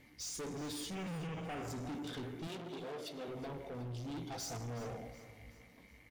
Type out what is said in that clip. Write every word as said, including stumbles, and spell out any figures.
Ces blessures n'ont pas été traitées et ont finalement conduit à sa mort.